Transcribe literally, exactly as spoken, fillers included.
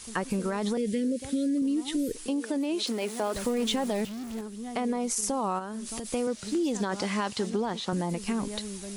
I congratulated them upon the mutual inclination they felt for each other, and I saw that they were pleased not to have to blush on that account.